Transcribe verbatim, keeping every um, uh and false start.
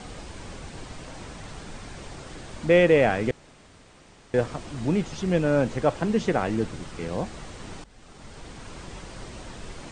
네네, 알겠습니다. 문의 주시면은 제가 반드시 알려드릴게요.